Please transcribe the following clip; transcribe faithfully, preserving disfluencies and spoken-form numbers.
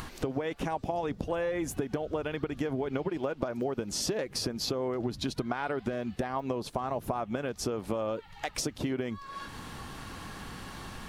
the way Cal Poly plays, they don't let anybody give away. Nobody led by more than six, and so it was just a matter then down those final five minutes of uh, executing